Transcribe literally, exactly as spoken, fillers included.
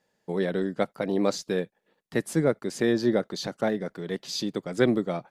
をやる学科にいまして、哲学、政治学、社会学、歴史とか全部が